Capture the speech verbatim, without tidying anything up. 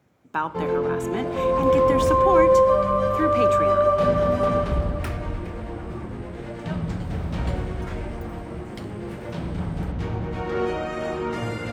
about their harassment and get their support through Patreon.